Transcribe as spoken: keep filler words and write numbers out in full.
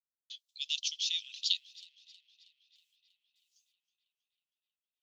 O kadar çok şey var ki.